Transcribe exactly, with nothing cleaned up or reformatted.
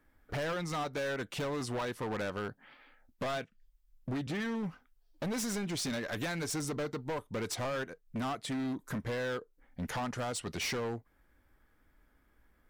Perrin's not there to kill his wife or whatever, but we do, and this is interesting, again, this is about the book, but it's hard not to compare and contrast with the show.